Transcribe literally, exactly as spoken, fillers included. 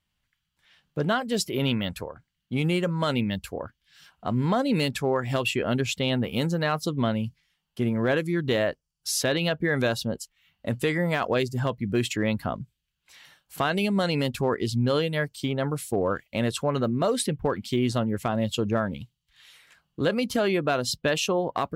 But not just any mentor. You need a money mentor. A money mentor helps you understand the ins and outs of money, getting rid of your debt, setting up your investments, and figuring out ways to help you boost your income. Finding a money mentor is millionaire key number four, and it's one of the most important keys on your financial journey. Let me tell you about a special opportunity